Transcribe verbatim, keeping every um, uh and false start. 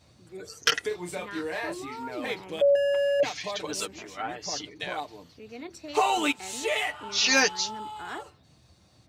If it was up Not your ass, you'd know. Hey, but not part of the up your ass, you know. You're gonna take Holy shit! Shit! Up,